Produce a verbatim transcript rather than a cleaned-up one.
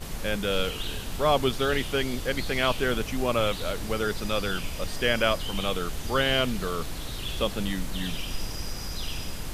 And uh, Rob, was there anything anything out there that you want to, uh, whether it's another a standout from another brand or something you you